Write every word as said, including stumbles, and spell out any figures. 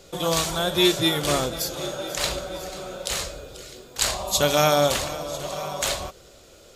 ندیدیمت چقدر